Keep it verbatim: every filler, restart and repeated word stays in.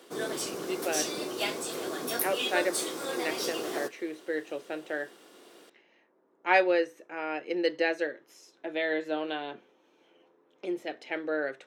But outside of connection with our true spiritual center, I was uh, in the deserts of Arizona in September of